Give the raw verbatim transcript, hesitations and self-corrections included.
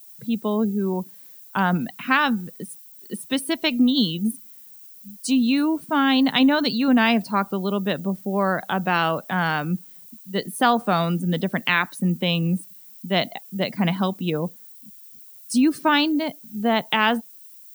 people who um, have sp- specific needs. Do you find, I know that you and I have talked a little bit before about um, the cell phones and the different apps and things that, that kind of help you. Do you find that as